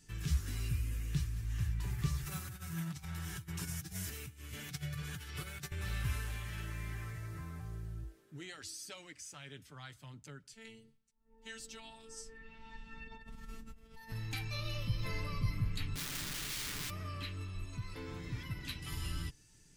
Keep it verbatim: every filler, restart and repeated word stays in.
We are so excited for iPhone thirteen. Here's Jaws.